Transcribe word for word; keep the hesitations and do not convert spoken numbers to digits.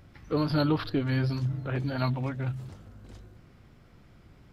Irgendwas in der Luft gewesen, da hinten in der Brücke.